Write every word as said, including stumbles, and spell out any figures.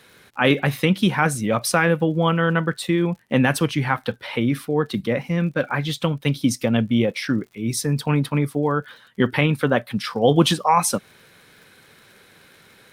I, I think he has the upside of a one or a number two, and that's what you have to pay for to get him. But I just don't think he's going to be a true ace in twenty twenty-four. You're paying for that control, which is awesome.